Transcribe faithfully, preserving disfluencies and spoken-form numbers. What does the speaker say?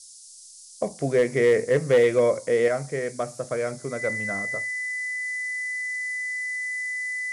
Oppure che è vero e anche, basta fare anche una camminata.